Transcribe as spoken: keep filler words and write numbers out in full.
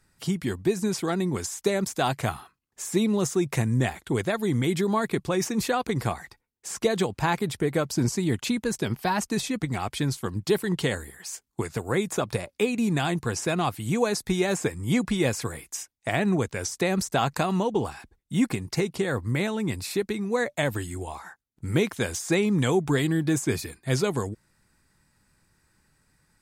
Keep your business running with Stamps dot com. Seamlessly connect with every major marketplace and shopping cart. Schedule package pickups and see your cheapest and fastest shipping options from different carriers, with rates up to eighty-nine percent off U S P S and U P S rates. And with the Stamps dot com mobile app, you can take care of mailing and shipping wherever you are. Make the same no-brainer decision as over